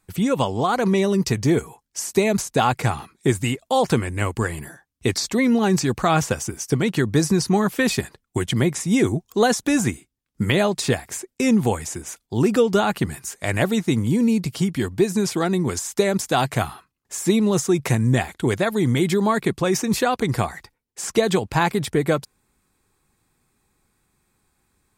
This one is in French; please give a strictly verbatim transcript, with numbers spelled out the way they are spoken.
If you have a lot of mailing to do, Stamps dot com is the ultimate no-brainer. It streamlines your processes to make your business more efficient, which makes you less busy. Mail checks, invoices, legal documents, and everything you need to keep your business running with Stamps dot com. Seamlessly connect with every major marketplace and shopping cart. Schedule package pickups.